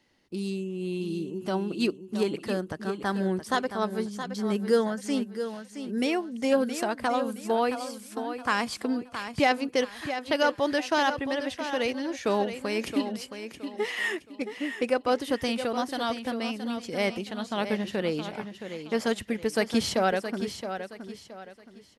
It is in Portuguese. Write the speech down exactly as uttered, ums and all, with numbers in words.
E então, e, e ele canta, canta muito. Sabe aquela voz de, de negão, assim? Meu Deus do céu, aquela voz fantástica. Piava inteiro. Chegou ao ponto de eu chorar. A primeira vez que eu chorei no show foi aquele. Fica ao ponto do show. Tem show nacional também. É, tem show nacional que eu já chorei. Já. Eu sou o tipo de pessoa que chora.